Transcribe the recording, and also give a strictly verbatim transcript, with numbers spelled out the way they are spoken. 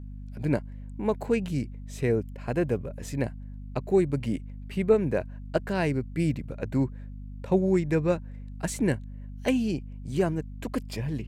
ꯑꯗꯨꯅ ꯃꯈꯣꯏꯒꯤ ꯁꯦꯜ ꯊꯥꯗꯗꯕ ꯑꯁꯤꯅ ꯑꯀꯣꯏꯕꯒꯤ ꯐꯤꯕꯝꯗ ꯑꯀꯥꯏꯕ ꯄꯤꯔꯤꯕ ꯑꯗꯨ ꯊꯧꯑꯣꯏꯗꯕ ꯑꯁꯤꯅ ꯑꯩ ꯌꯥꯝꯅ ꯇꯨꯀꯠꯆꯍꯜꯂꯤ꯫